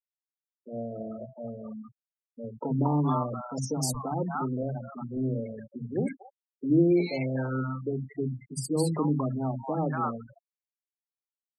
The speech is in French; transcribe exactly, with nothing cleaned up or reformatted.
euh, euh, euh, comment euh, passer en table pour leur appeler euh, toujours. Et euh, des discussions que nous avons en table